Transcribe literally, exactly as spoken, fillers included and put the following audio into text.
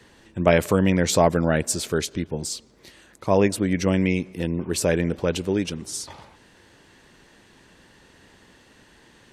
and by affirming their sovereign rights as First Peoples. Colleagues, will you join me in reciting the Pledge of Allegiance?